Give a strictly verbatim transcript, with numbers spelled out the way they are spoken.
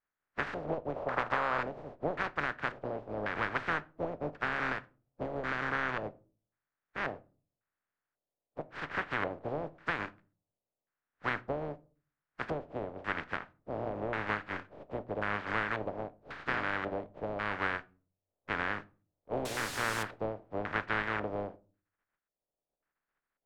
This is what we should be doing. This is, we're helping our customers in the right way. Was there a point in time that you remember, like, oh, it's a tricky one, because I think we've been, the first year was really tough. You know, we were working stupid hours, wearing all the hot skin over the car, we're, you know, all the internal stuff, we're doing all of the